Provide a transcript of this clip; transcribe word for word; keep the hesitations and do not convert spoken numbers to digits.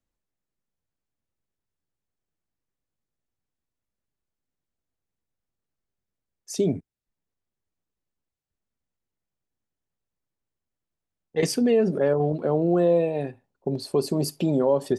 Sim, é isso mesmo. É um, é um, é como se fosse um spin-off,